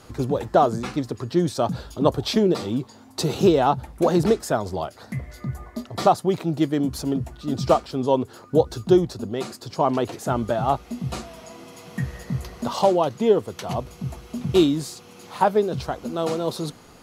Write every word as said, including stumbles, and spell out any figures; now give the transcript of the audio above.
because what it does is it gives the producer an opportunity to hear what his mix sounds like. And plus we can give him some in instructions on what to do to the mix to try and make it sound better. The whole idea of a dub is having a track that no one else has